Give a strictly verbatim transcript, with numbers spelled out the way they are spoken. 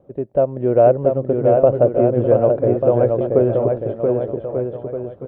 tentar melhorar, mas nunca melhorar, passar tempo já não quero. São estas coisas, são estas coisas, estas coisas, estas coisas.